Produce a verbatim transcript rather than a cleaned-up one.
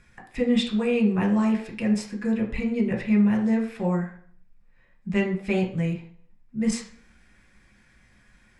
finished weighing my life against the good opinion of him I live for. Then faintly, Miss